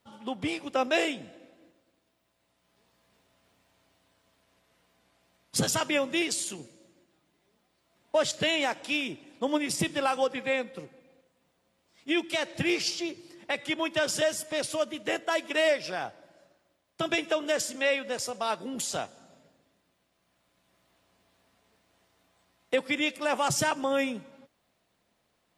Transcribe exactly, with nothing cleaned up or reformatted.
no bingo também. Vocês sabiam disso? Pois tem aqui, no município de Lagoa de Dentro. E o que é triste é que muitas vezes pessoas de dentro da igreja também estão nesse meio dessa bagunça. Eu queria que levasse a mãe.